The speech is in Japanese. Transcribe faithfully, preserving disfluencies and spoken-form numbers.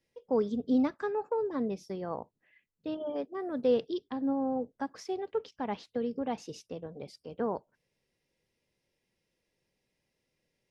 結構い田舎の方なんですよ。で、なので、い、あの、学生の時から一人暮らししてるんですけど、